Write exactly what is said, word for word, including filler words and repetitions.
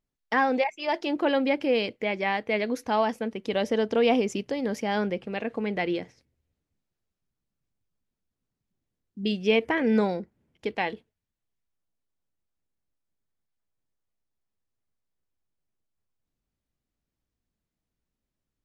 ¿A dónde has ido aquí en Colombia que te haya, te haya gustado bastante? Quiero hacer otro viajecito y no sé a dónde. ¿Qué me recomendarías? Villeta, no. ¿Qué tal?